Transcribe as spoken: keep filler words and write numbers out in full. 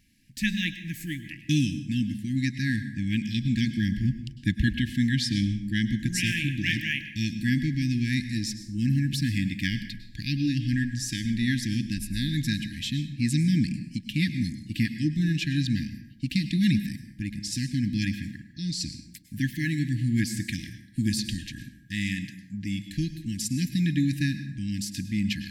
To, like, the freeway. Oh, no, before we get there, they went up and got Grandpa. They pricked her finger so Grandpa could right, suffer blood. Right, right. Uh, Grandpa, by the way, is one hundred percent handicapped, probably one hundred seventy years old. That's not an exaggeration. He's a mummy. He can't move. He can't open and shut his mouth. He can't do anything, but he can suck on a bloody finger. Also, they're fighting over who gets to kill her, who gets to torture her. And the cook wants nothing to do with it, but wants to be in charge.